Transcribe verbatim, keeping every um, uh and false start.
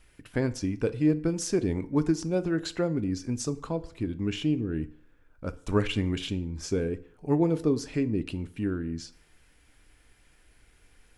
He'd fancied that he had been sitting with his nether extremities in some complicated machinery, a threshing machine, say, or one of those haymaking furies.